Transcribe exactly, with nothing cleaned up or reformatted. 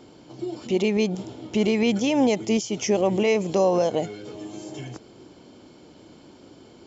переведи, переведи мне тысячу рублей в доллары